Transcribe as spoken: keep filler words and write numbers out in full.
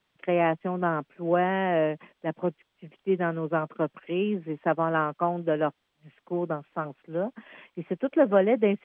création d'emplois, euh, la productivité dans nos entreprises, et ça va à l'encontre de leur discours dans ce sens-là. Et c'est tout le volet d'incitation